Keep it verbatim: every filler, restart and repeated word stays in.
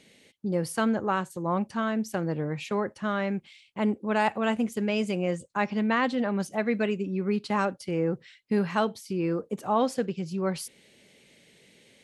You know, some that last a long time, some that are a short time. And what I what I think is amazing is I can imagine almost everybody that you reach out to who helps you, it's also because you are